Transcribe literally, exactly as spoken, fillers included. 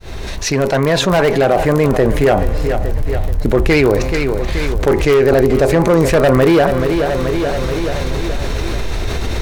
sino también es una declaración de intención. ¿Y por qué digo esto? Porque de la Diputación Provincial de Almería